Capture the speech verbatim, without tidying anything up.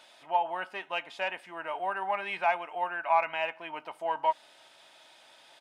It's well worth it. Like I said, if you were to order one of these, I would order it automatically with the four bar.